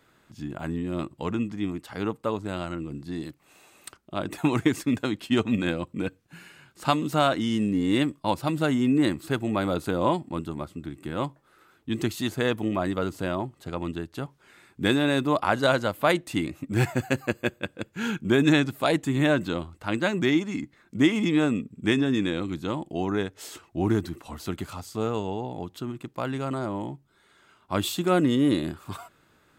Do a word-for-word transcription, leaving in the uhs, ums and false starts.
아니면 어른들이 자유롭다고 생각하는 건지 하여튼 모르겠습니다. 귀엽네요. 네. 삼사이이 님, 어, 삼사이이 님 새해 복 많이 받으세요. 먼저 말씀드릴게요. 윤택 씨 새해 복 많이 받으세요. 제가 먼저 했죠. 내년에도 아자아자 파이팅. 네. 내년에도 파이팅 해야죠. 당장 내일이 내일이면 내년이네요. 그죠? 올해 올해도 벌써 이렇게 갔어요. 어쩜 이렇게 빨리 가나요? 아, 시간이